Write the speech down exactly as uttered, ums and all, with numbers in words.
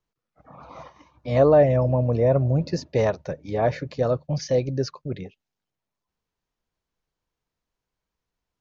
Ela é uma mulher muito esperta e acho que ela consegue descobrir.